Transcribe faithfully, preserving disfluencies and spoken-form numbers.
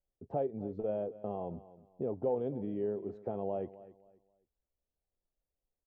the Titans is that, um, you know, going into the year, it was kind of like,